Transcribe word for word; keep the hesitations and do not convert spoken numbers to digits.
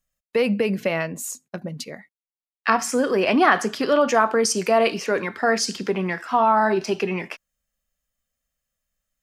Big, big fans of Mintier. Absolutely. And yeah, it's a cute little dropper. So you get it, you throw it in your purse, you keep it in your car, you take it in your